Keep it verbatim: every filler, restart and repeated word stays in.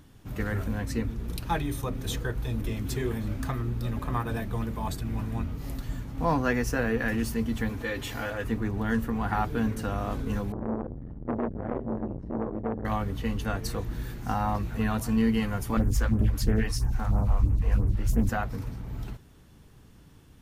get ready for the next game. How do you flip the script in game two and come, you know, come out of that going to Boston one one? Well, like I said, I, I just think you turn the page. I, I think we learned from what happened. Uh, you know, we did right and see what we did wrong and change that. So, um, you know, it's a new game. That's why it's a seven-game series. Um, you know, these things happen.